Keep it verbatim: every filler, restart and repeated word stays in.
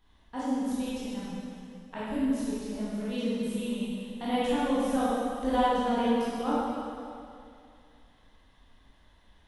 I didn't speak to him. I couldn't speak to him, for he didn't see me, and I trembled so that I was not able to look.